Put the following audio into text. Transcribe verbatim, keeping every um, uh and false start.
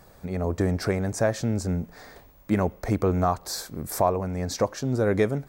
you know, doing training sessions and, you know, people not following the instructions that are given.